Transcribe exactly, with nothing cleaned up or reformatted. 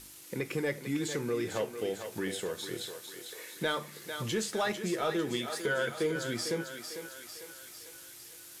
and to connect you to some really helpful resources. Now, just like the other weeks, there are things we simply